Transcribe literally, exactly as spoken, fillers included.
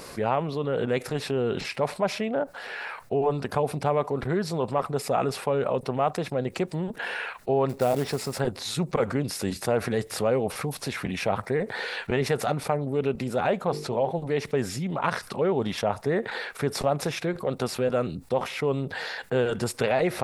Wir haben so eine elektrische Stoffmaschine und kaufen Tabak und Hülsen und machen das da alles voll automatisch, meine Kippen. Und dadurch ist es halt super günstig. Ich zahle vielleicht zwei Euro fünfzig für die Schachtel. Wenn ich jetzt anfangen würde, diese Eikos zu rauchen, wäre ich bei sieben, acht Euro die Schachtel für zwanzig Stück. Und das wäre dann doch schon äh, das Dreifache